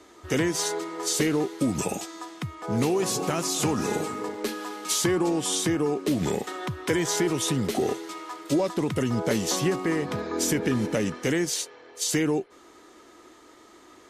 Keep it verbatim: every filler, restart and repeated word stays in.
tres cero uno. No estás solo. cero cero uno, tres cero cinco, cuatro tres siete, siete tres cero.